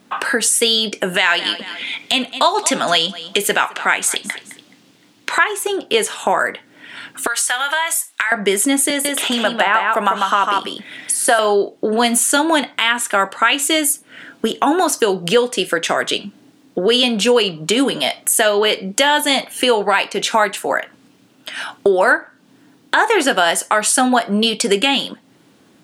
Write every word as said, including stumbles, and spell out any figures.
perceived value. And ultimately, it's about pricing. Pricing is hard. For some of us, our businesses came, came about, about from, a, from a hobby. hobby. So when someone asks our prices, we almost feel guilty for charging. We enjoy doing it, so it doesn't feel right to charge for it. Or others of us are somewhat new to the game.